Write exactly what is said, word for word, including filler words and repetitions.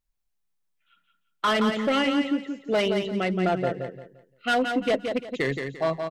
I'm trying to explain to my mother how to get pictures off